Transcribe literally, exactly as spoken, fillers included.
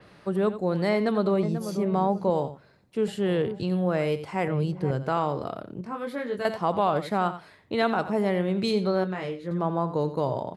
我觉得国内那么多遗弃猫狗，就是因为太容易得到了，他们甚至在淘宝上一两百块钱人民币都能买一只猫猫狗狗。